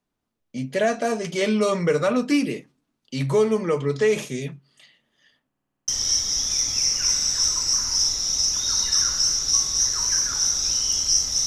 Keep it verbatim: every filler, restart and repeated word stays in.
y trata de que él lo, en verdad lo tire. Y Gollum lo protege.